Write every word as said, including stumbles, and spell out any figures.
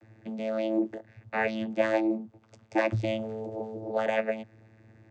doing? Are you done touching whatever?